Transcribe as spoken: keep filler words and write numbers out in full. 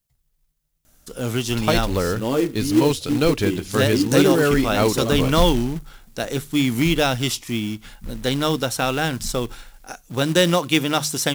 Tytler is most noted for his literary output. So they know that if we read our history, they know that's our land. So uh, when they're not giving us the same